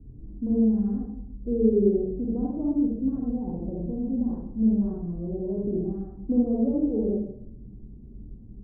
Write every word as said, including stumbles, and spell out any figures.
มึงนะคือคิดว่าช่วงคริสต์มาสนี่แหละเป็นช่วงที่แบบมึงลางานเลยเว้ยปีหน้ามึงมาเยี่ยมกูเลย